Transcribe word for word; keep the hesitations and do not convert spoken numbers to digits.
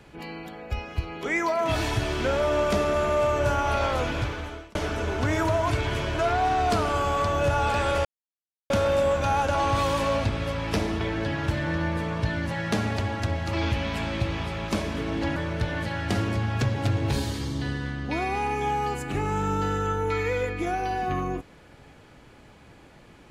We won't know love. We won't know love at all. Where else can we go?